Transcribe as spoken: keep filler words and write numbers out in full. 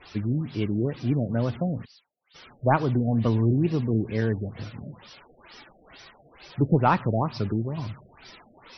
You idiot, you don't know a thing. That would be unbelievably arrogant of me. Because I could also be wrong.